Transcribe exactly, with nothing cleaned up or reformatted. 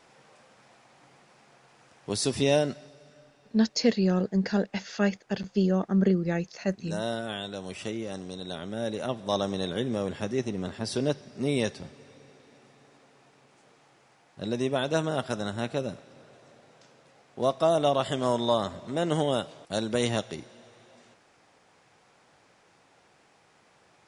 وسفيان naturiol yn cael effaith ar fioamrywiaeth heddiw. لا أعلم شيئا من الأعمال أفضل من العلم والحديث لمن حسنت نيته. الذي بعده ما أخذنا هكذا. وقال رحمه الله: من هو البيهقي؟